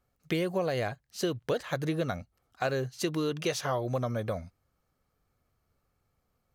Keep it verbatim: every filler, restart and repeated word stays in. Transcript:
बे गलाया जोबोद हाद्रि गोनां आरो जोबोद गेसाव मोनामनाय दं।